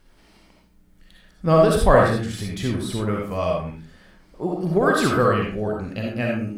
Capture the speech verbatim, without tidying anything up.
Now, this part is interesting, too. Sort of, um, words are very important, and, and